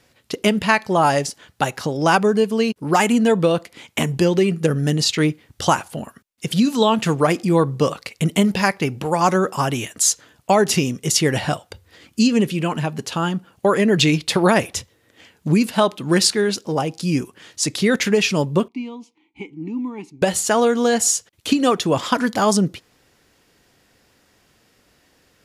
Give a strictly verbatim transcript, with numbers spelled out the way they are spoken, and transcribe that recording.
to impact lives by collaboratively writing their book and building their ministry platform. If you've longed to write your book and impact a broader audience, our team is here to help, even if you don't have the time or energy to write. We've helped riskers like you secure traditional book deals, hit numerous bestseller lists, keynote to one hundred thousand people,